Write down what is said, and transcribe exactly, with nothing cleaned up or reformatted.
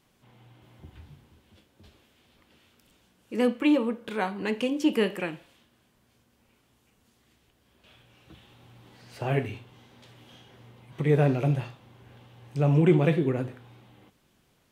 இதை இப்படியே விட்டுறா, நான் கெஞ்சி கேட்குறேன். சாரிடி, இப்படியே தான் நடந்தா, இதெல்லாம் மூடி மறைக்க கூடாது.